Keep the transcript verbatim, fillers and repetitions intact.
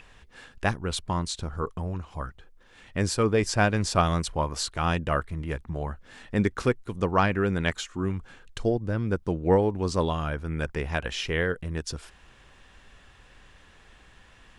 that response to her own heart. And so they sat in silence while the sky darkened yet more, and a click of the rider in the next room told them that the world was alive and that they had a share in its effect.